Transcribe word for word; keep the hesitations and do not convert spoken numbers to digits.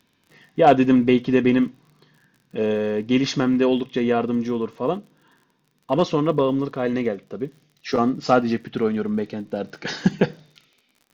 Ya dedim belki de benim e, gelişmemde oldukça yardımcı olur falan. Ama sonra bağımlılık haline geldi tabii. Şu an sadece pütür oynuyorum backend'de artık.